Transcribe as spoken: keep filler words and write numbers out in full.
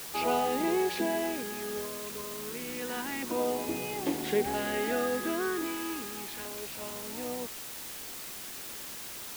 谁谁我梦里来过，谁还有个你